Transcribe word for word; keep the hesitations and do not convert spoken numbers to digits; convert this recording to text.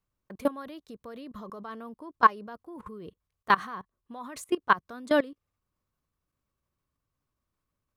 ମାଧ୍ୟମରେ କିପରି ଭଗବାନଙ୍କୁ ପାଇବାକୁ ହୁଏ ତାହା ମହର୍ଷି ପାତଞ୍ଜଳି